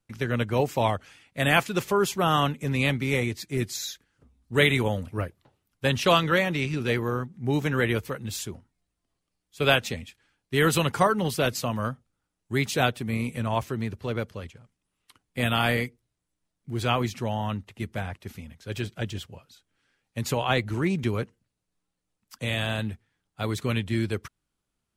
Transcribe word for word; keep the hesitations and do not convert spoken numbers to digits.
they're going to go far. And after the first round in the N B A, it's it's radio only. Right. Then Sean Grande, who they were moving radio, threatened to sue him. So that changed. The Arizona Cardinals that summer reached out to me and offered me the play-by-play job. And I was always drawn to get back to Phoenix. I just I just was. And so I agreed to it. And I was going to do the